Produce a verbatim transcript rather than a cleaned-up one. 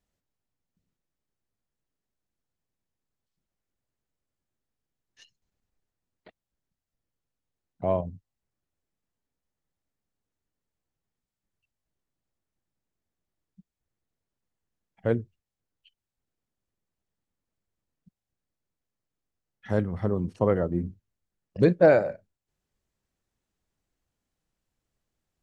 اه. حلو. حلو حلو نتفرج عليه. طب انت.